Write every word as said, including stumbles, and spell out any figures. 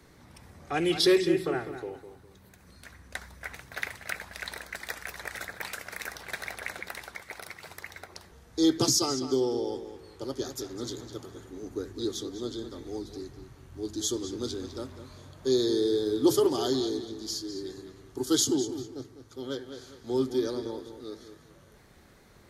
Anicelli Franco. E passando per la piazza di Magenta, perché comunque io sono di Magenta, molti, molti sono di Magenta, e lo fermai e gli dissi: professore, come molti erano